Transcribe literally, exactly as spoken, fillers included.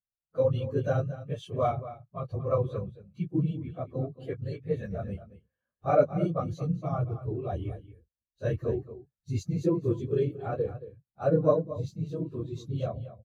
गावनि गोदान पेशवा माधव रावजों टिपुनि बिफाखौ खेबनै फेजेननानै भारतनि बांसिन बाहागोखौ लायो, जायखौ जिस्निजौ द'जिब्रै आरो आरोबाव जिस्निजौ द'जिस्नि आव